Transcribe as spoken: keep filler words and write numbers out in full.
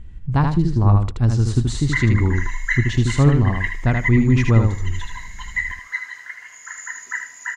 That is loved as a subsisting good, which is so loved that we wish well to it.